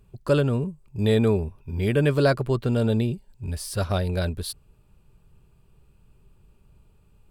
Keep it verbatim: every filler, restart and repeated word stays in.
కుక్కలను నేను నీడనివ్వలేకపోతున్నానని నిస్సహాయంగా అనిపిస్తోంది.